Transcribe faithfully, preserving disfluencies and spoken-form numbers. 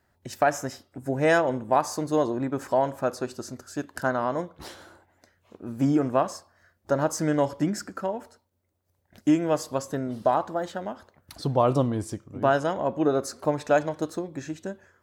ich weiß nicht woher und was und so, also liebe Frauen, falls euch das interessiert, keine Ahnung, wie und was. Dann hat sie mir noch Dings gekauft, irgendwas, was den Bart weicher macht. So balsammäßig. Balsam, aber Bruder, dazu komme ich gleich noch dazu, Geschichte.